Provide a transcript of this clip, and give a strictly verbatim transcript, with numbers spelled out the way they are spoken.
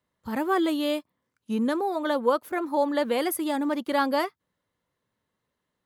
பரவால்லயே, இன்னமும் உங்கள வொர்க் ஃப்ரம் ஹோம்ல வேல செய்ய அனுமதிக்கறாங்க.